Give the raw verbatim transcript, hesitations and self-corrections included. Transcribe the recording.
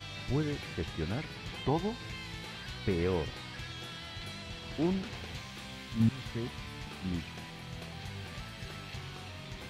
puede gestionar todo peor. Un no sé ni